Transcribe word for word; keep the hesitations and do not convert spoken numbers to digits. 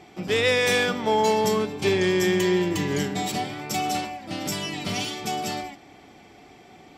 démodé.